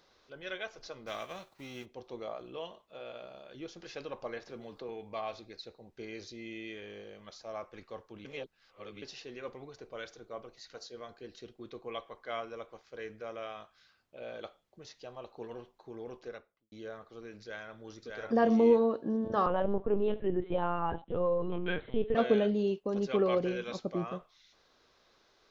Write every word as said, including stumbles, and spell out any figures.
La mia ragazza ci andava qui in Portogallo, eh, io ho sempre scelto da palestre molto basiche, cioè con pesi, e una sala per il corpo libero. Invece sceglieva proprio queste palestre qua perché si faceva anche il circuito con l'acqua calda, l'acqua fredda, la, eh, la- come si chiama? La color- coloroterapia, una cosa del genere, musicoterapia. L'armo... no, l'armocromia credo sia altro. Mm, sì, però quella Eh, lì con i faceva parte colori, della ho capito. spa.